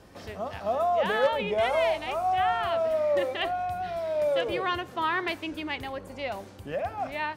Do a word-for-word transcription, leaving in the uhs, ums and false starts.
Oh, oh, there we you go. did it. Nice oh, job. So if you were on a farm, I think you might know what to do. Yeah. Yeah.